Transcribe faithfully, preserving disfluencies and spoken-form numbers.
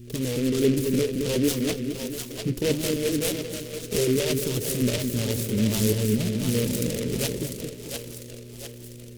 Sanırım böyle bir problem yok. Bu problemleri de yavaş yavaş şimdi aslında arasından yani